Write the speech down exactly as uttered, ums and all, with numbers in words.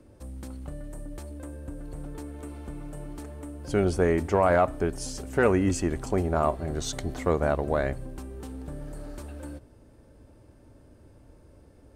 As soon as they dry up, it's fairly easy to clean out, and I just can throw that away.